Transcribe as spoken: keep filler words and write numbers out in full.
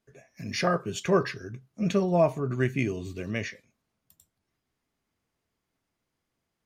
and Sharp is tortured until Lawford reveals their mission.